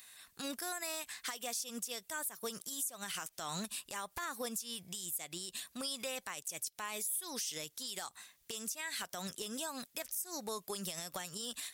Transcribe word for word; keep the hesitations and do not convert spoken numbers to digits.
不过呢，学业成绩九十分以上的学童，有百分之二十二每礼拜食一摆素食的记录，并且学童营养摄取无均衡的原因，